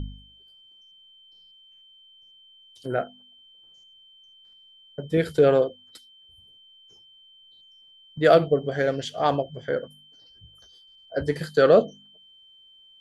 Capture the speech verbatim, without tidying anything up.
لا. هدي اختيارات. دي أكبر بحيرة مش أعمق بحيرة. أديك اختيارات.